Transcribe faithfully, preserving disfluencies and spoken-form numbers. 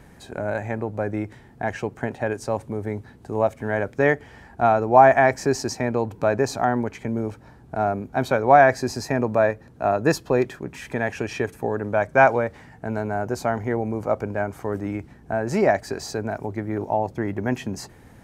uh, handled by the actual print head itself moving to the left and right up there. Uh, the y-axis is handled by this arm, which can move, um, I'm sorry, the y-axis is handled by uh, this plate, which can actually shift forward and back that way, and then uh, this arm here will move up and down for the uh, z-axis, and that will give you all three dimensions.